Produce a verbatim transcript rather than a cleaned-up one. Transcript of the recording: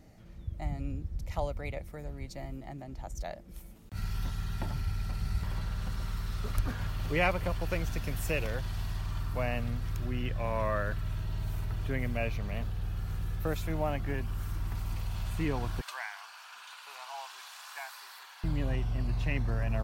and calibrate it for the region and then test it. We have a couple things to consider when we are doing a measurement. First, we want a good seal with the ground so that all of the gases accumulate in the chamber and are